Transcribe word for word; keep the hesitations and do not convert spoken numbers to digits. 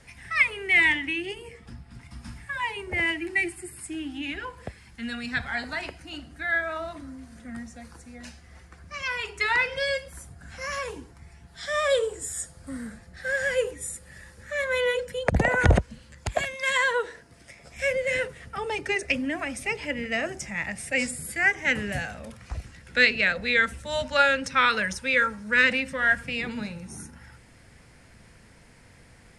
Hi, Nellie. Hi, Nellie. Nice to see you. And then we have our light pink girl. Turn her sexier. Hi, darlings. Hi. Hi's. Hi's. Hi, my light pink girl. Hello. Hello. Oh my goodness. I know I said hello, Tess. I said hello. But yeah, we are full-blown toddlers. We are ready for our families.